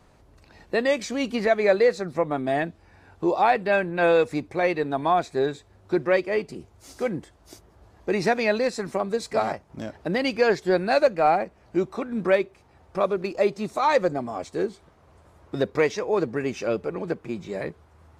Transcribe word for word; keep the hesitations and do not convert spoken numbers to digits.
The next week he's having a lesson from a man who I don't know if he played in the Masters could break eighty. Couldn't. But he's having a lesson from this guy. Yeah. Yeah. And then he goes to another guy who couldn't break probably eighty-five in the Masters with the pressure or the British Open or the P G A.